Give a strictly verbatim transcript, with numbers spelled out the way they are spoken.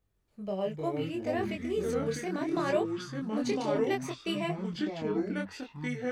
Ball को ball मेरी को तरफ इतनी मेरी जोर तरफ से मत इतनी मारो। जोर से मत मुझे चोट मारो। लग सकती है। मुझे चोट लग सकती है।